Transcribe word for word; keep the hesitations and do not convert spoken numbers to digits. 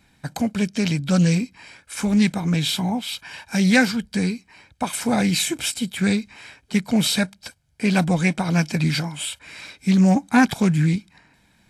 à compléter les données fournies par mes sens, à y ajouter, parfois à y substituer des concepts élaborés par l'intelligence. Ils m'ont introduit